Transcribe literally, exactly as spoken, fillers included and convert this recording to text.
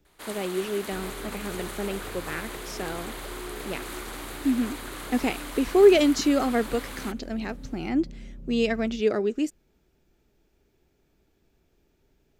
Like, I usually don't, like, I haven't been planning to go back, so, yeah. Mm-hmm. Okay, before we get into all of our book content that we have planned, we are going to do our weekly